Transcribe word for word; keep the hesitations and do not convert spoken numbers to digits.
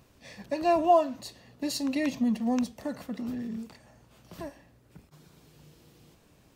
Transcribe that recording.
And I want this engagement runs perfectly.